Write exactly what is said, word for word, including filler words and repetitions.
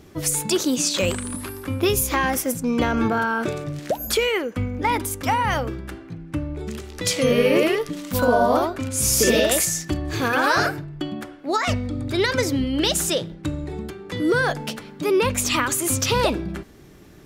of Sticky Street. This house is number two. Let's go. Two, four, six. Huh? What? The number's missing. Look, the next house is ten.